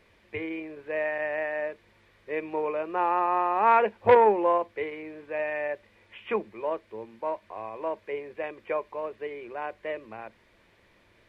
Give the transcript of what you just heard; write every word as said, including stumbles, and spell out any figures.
pénzet, Molenár, hol a pénzet? Sublatomba áll a pénzem, csak az életem már.